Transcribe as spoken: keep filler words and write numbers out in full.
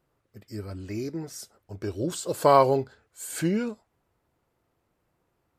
mit ihrer Lebens- und Berufserfahrung für